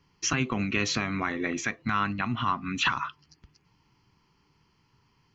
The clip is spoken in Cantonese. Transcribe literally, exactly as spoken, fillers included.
西貢嘅上圍嚟食晏飲下午茶